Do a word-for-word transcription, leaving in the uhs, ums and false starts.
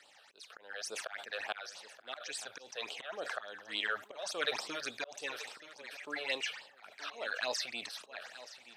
This printer is the fact that it has not just the built-in camera card reader, but also it includes a built-in three point three inch color L C D display.